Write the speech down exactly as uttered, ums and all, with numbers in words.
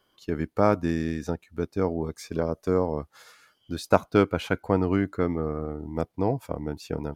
qu'il n'y avait pas des incubateurs ou accélérateurs de start-up à chaque coin de rue comme euh, maintenant, enfin, même s'il y en a